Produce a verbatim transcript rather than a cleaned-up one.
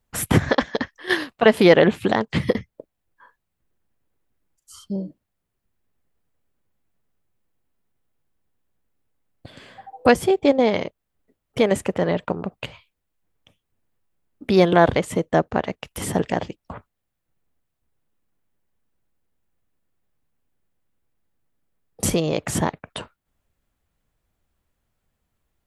Prefiero el flan. Sí. Pues sí, tiene, tienes que tener como que bien la receta para que te salga rico. Sí, exacto.